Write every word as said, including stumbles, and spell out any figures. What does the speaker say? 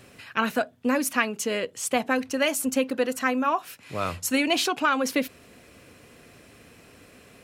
And I thought, now's time to step out of this and take a bit of time off. Wow. So the initial plan was fifty